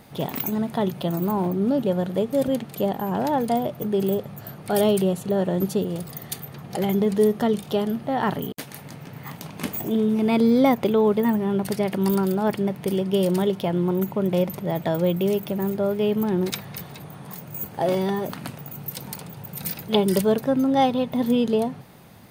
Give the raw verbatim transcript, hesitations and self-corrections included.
അങ്ങനെ കളിക്കണമെന്നോ ഒന്നുമില്ല, വെറുതെ കയറിയിരിക്കുക, ആളാളുടെ ഇതിൽ ഓരോ ഐഡിയാസിൽ ഓരോന്ന് ചെയ്യുക, അല്ലാണ്ട് ഇത് കളിക്കാനായിട്ട് അറിയും. ഇങ്ങനെ എല്ലാത്തിലും ഓടി നടക്കണ്ടപ്പോൾ ചേട്ടൻ വന്ന് ഒരെണ്ണത്തിൽ ഗെയിം കളിക്കാമെന്ന് പറഞ്ഞ് കൊണ്ടുവരുത്തത് കേട്ടോ. വെടി വെക്കണം എന്തോ ഗെയിമാണ്. രണ്ടു പേർക്കൊന്നും കാര്യമായിട്ട് അറിയില്ല.